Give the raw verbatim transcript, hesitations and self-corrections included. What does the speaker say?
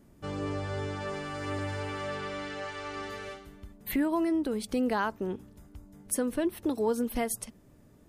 Führungen durch den Garten. Zum fünften Rosenfest